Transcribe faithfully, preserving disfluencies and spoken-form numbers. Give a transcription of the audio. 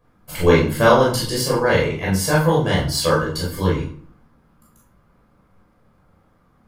Wayne fell into disarray and several men started to flee.